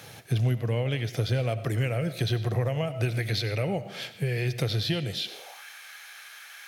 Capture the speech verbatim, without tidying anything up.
Es muy probable que esta sea la primera vez que se programa desde que se grabó eh, estas sesiones.